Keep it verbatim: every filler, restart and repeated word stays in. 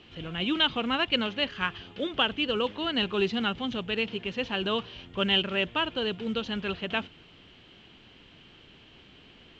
Barcelona. Y una jornada que nos deja un partido loco en el Coliseum Alfonso Pérez y que se saldó con el reparto de puntos entre el Getafe